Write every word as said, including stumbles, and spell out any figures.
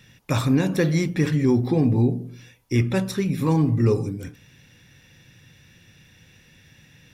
par Nathalie Perriot-Combeau et Patrick Van Blown.